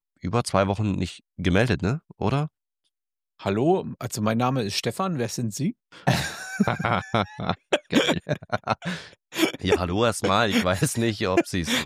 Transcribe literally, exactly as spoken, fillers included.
über zwei Wochen nicht gemeldet, ne? Oder? Hallo, also mein Name ist Stefan, wer sind Sie? Ja, hallo erstmal. Ich weiß nicht, ob Sie es